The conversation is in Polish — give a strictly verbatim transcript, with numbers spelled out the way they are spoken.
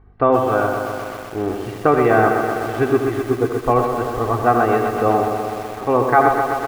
to, że historia Żydów i Żydówek w Polsce sprowadzana jest do Holokaustu,